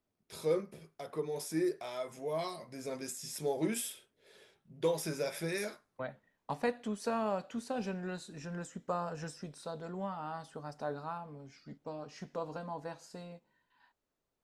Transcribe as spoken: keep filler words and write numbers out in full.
Trump a commencé à avoir des investissements russes dans ses affaires. Ouais. En fait, tout ça, tout ça, je ne le, je ne le suis pas. Je suis de ça de loin, hein, sur Instagram. Je suis pas, je suis pas vraiment versé.